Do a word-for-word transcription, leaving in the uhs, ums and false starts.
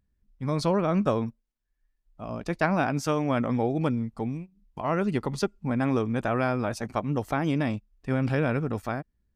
những con số rất là ấn tượng. Ờ, chắc chắn là anh Sơn và đội ngũ của mình cũng bỏ ra rất là nhiều công sức và năng lượng để tạo ra loại sản phẩm đột phá như thế này. Theo em thấy là rất là đột phá.